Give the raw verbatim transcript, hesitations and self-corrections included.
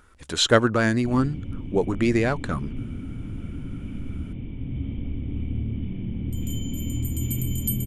If discovered by anyone, what would be the outcome?